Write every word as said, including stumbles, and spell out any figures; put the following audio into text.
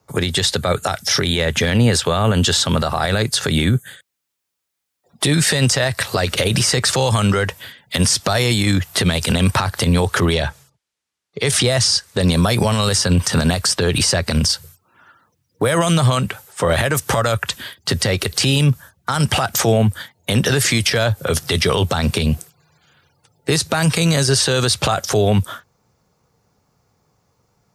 really just about that three-year journey as well, and just some of the highlights for you. Do fintech like eighty-six four hundred inspire you to make an impact in your career? If yes, then you might want to listen to the next thirty seconds. We're on the hunt for a head of product to take a team and platform into the future of digital banking. This banking as a service platform